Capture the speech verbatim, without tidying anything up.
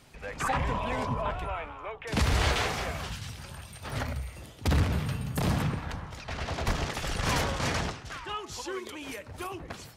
Sector B pocket. Locate Don't shoot me, you dope!